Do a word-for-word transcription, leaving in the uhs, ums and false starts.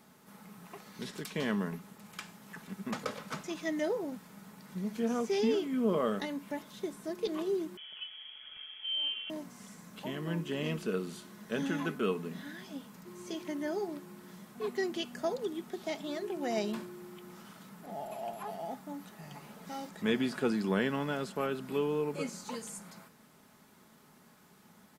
Mister Cameron. Say hello. Look at how Say, cute you are. I'm precious. Look at me. Cameron James has entered the building. Hi. Say hello. You're going to get cold. You put that hand away. Oh, okay. okay. Maybe it's because he's laying on that. That's why it's blue a little bit. It's just...